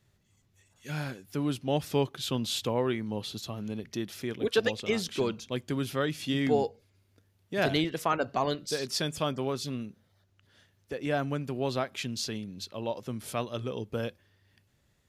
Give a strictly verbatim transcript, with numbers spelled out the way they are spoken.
Yeah, there was more focus on story most of the time than it did feel like. Which I think is action. good. Like there was very few. But yeah, they needed to find a balance. At the same time, there wasn't. Yeah, and when there was action scenes, a lot of them felt a little bit